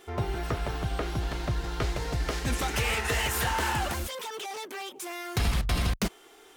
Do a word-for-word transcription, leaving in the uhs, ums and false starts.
If I keep this up, I think I'm gonna break down.